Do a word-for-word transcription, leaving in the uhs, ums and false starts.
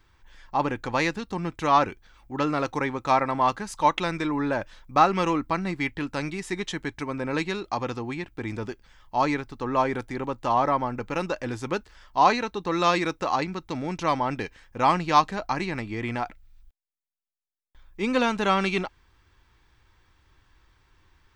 அவருக்கு வயது தொன்னூற்று ஆறு. உடல்நலக்குறைவு காரணமாக ஸ்காட்லாந்தில் உள்ள பால்மரோல் பண்ணை வீட்டில் தங்கி சிகிச்சை பெற்று வந்த நிலையில் அவரது உயிர் பிரிந்தது. ஆயிரத்து தொள்ளாயிரத்து இருபத்தி ஆறாம் ஆண்டு பிறந்த எலிசபெத் ஆயிரத்து தொள்ளாயிரத்து ஐம்பத்து மூன்றாம் ஆண்டு ராணியாக அரியணை ஏறினார். இங்கிலாந்து ராணியின்